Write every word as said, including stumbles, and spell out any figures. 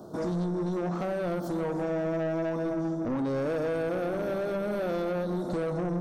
يحافظون أولئك هم